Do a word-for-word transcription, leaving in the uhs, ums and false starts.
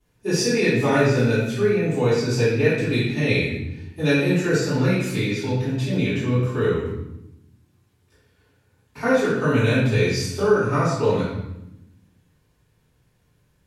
The city advised them that three invoices had yet to be paid and that interest and late fees will continue to accrue. Kaiser Permanente's third hospital